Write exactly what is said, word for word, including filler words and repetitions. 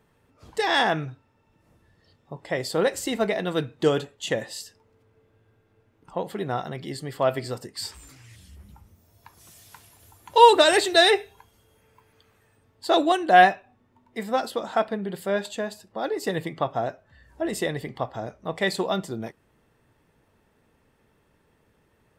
Damn! Okay, so let's see if I get another dud chest. Hopefully not, and it gives me five exotics. Oh, got a legendary! So I wonder if that's what happened with the first chest, but I didn't see anything pop out. I didn't see anything pop out. Okay, so on to the next.